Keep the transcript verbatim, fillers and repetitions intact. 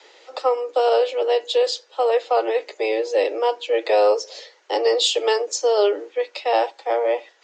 composed religious polyphonic music, madrigals, and instrumental ricercari.